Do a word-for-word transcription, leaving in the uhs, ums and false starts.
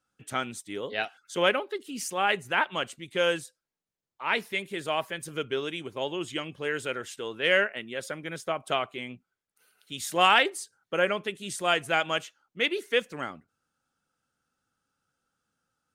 ton steal. Yeah. So I don't think he slides that much because I think his offensive ability with all those young players that are still there, and yes, I'm going to stop talking. He slides, but I don't think he slides that much. Maybe fifth round.